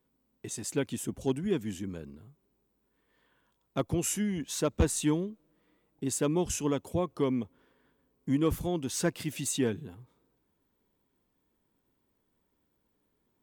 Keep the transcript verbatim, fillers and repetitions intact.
et c'est cela qui se produit à vue humaine, a conçu sa passion et sa mort sur la croix comme une offrande sacrificielle.